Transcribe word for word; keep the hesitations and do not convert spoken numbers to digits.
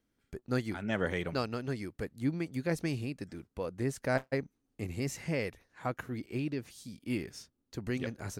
But not you. I never hate him. No, no, no, you. But you may, you guys may hate the dude, but this guy in his head, how creative he is to bring yep. in as